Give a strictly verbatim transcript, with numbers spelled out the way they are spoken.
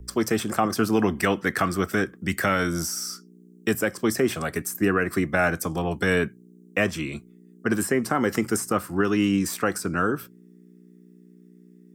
exploitation comics, there's a little guilt that comes with it because it's exploitation. Like, it's theoretically bad. It's a little bit edgy. But at the same time, I think this stuff really strikes a nerve.